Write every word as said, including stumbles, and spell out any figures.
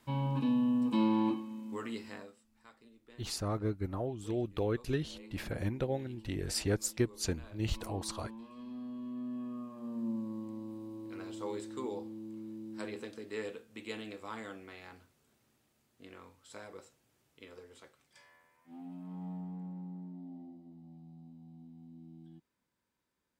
Ich sage genau so deutlich, die Veränderungen, die es jetzt gibt, sind nicht ausreichend. And that's always cool. How do you think they did beginning of Iron Man? You know, Sabbath. You know, they're just like